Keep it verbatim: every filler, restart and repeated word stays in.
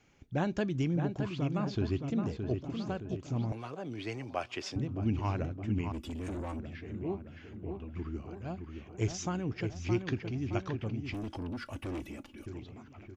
Ben tabii demin ben bu kurslardan söz ettim de o kurslar ilk zamanlarda müzenin bahçesinde, bugün hala tüm eğitimiyle duran bir şey bu. Orada duruyor hala. Efsane uçak C kırk yedi Dakota'nın içinde kurulmuş atölyede yapılıyor o zaman.